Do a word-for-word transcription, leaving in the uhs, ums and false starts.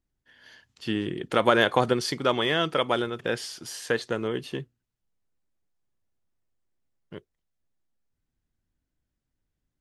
De trabalhar, acordando cinco da manhã, trabalhando até s- sete da noite.